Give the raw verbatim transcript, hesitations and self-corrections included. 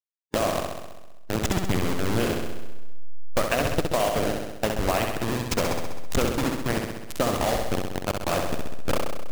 God and continue to live. For as the Father has life in himself, so he has granted the Son also to have life in himself.